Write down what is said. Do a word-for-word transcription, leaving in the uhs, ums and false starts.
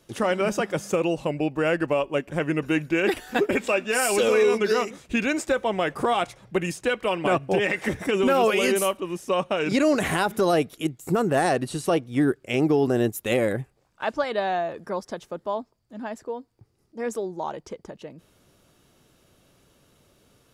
trying to, that's like a subtle humble brag about like having a big dick. It's like, yeah, I was so laying on the big. ground. He didn't step on my crotch, but he stepped on my no. dick because it no, was just laying off to the side. You don't have to like, it's not that. It's just like you're angled and it's there. I played uh, girls touch football in high school. There's a lot of tit touching.